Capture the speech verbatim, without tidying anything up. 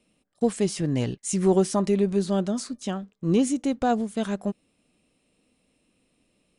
professionnels. Si vous ressentez le besoin d'un soutien, n'hésitez pas à vous faire accompagner.